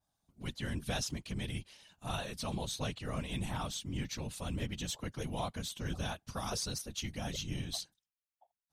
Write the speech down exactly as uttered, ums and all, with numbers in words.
with your investment committee. Uh, it's almost like your own in-house mutual fund. Maybe just quickly walk us through that process that you guys use.